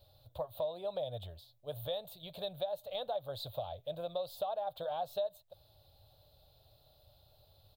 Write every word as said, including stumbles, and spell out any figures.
Portfolio managers. With Vint, you can invest and diversify into the most sought-after assets.